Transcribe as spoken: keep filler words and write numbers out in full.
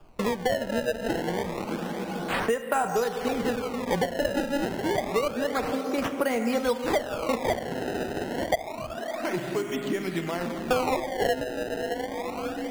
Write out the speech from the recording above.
Você tá doido, tem mesmo assim que espremia meu pé. Isso foi pequeno demais.